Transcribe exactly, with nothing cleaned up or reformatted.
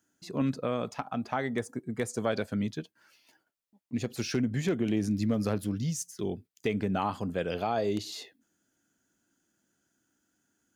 und äh, ta- an Tagegäste weitervermietet. Und ich habe so schöne Bücher gelesen, die man so halt so liest, so Denke nach und werde reich.